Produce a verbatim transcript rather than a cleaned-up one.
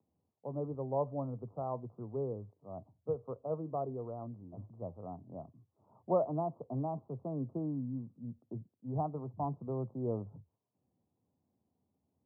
or maybe the loved one or the child that you're with, right? But for everybody around you. That's exactly right. Yeah. Well, and that's and that's the thing too. You you you have the responsibility of